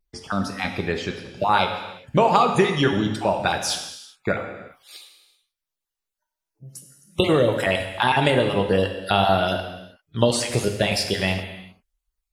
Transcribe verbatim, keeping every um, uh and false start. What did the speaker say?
terms and conditions apply. Mo, how did your week twelve bets go? They were okay. I made a little bit, uh, mostly because of Thanksgiving.